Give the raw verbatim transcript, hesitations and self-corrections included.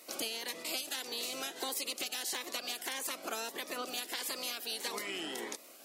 Rei da Mima, consegui pegar a chave da minha casa própria, pela minha casa, minha vida. Ui.